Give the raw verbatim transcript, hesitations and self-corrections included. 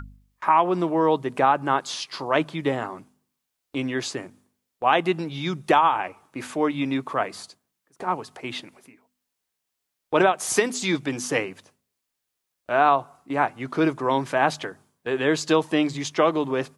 How in the world did God not strike you down in your sin? Why didn't you die before you knew Christ? Because God was patient with you. What about since you've been saved? Well, yeah, you could have grown faster. There's still things you struggled with